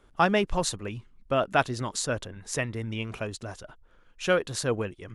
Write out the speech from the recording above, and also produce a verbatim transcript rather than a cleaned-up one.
I may possibly, but that is not certain, send in the enclosed letter. Show it to Sir William,